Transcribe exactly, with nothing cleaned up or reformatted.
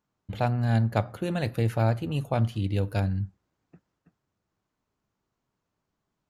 พลังงานกับคลื่นแม่เหล็กไฟฟ้าที่มีความถี่เดียวกัน